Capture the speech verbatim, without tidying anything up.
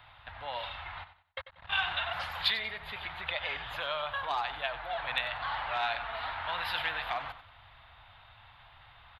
But do you need a ticket to get into? Like, yeah, one minute. Right. Oh, this is really fun.